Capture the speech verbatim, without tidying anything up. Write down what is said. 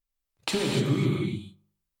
To a degree,